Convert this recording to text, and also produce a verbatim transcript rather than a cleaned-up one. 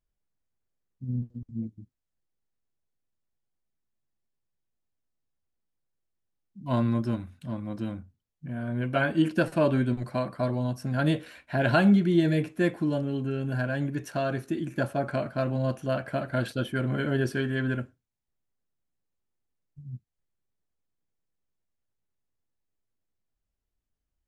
Hmm. Anladım, anladım. Yani ben ilk defa duydum ka- karbonatın. Hani herhangi bir yemekte kullanıldığını, herhangi bir tarifte ilk defa ka- karbonatla ka- karşılaşıyorum. Ö- Öyle söyleyebilirim.